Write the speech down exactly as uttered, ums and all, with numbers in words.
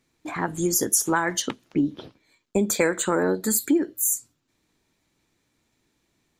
It have used its large hooked beak in territorial disputes.